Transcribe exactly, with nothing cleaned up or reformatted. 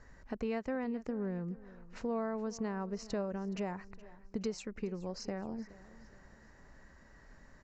At the other end of the room, Flora was now bestowed on Jack, the disreputable sailor.